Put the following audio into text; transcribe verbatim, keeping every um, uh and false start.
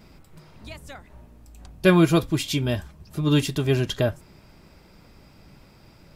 Temu już odpuścimy. Wybudujcie tu wieżyczkę.